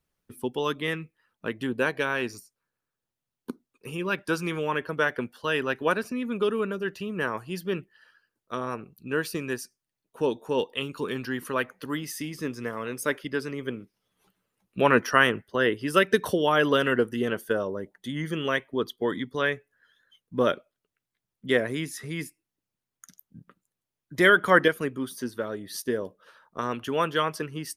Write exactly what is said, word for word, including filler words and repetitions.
football again. Like, dude, that guy is he like doesn't even want to come back and play. Like, why doesn't he even go to another team now? He's been um, nursing this quote quote ankle injury for like three seasons now, and it's like he doesn't even want to try and play. He's like the Kawhi Leonard of the N F L. Like, do you even like what sport you play? But yeah, he's he's Derek Carr definitely boosts his value still. Um, Juwan Johnson, he's